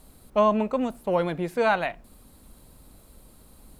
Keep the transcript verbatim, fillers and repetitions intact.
เออมึงก็สวยเหมือนผีเสื้อแหละ